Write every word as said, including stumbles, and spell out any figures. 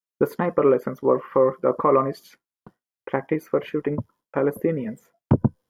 The sniper lessons were for the colonists' practice for shooting Palestinians.